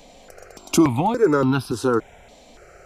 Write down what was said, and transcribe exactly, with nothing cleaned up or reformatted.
To avoid an unnecessary